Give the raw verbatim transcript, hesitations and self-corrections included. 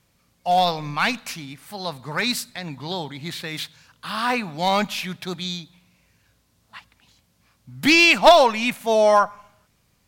almighty, full of grace and glory, he says, I want you to be like me. Be holy, for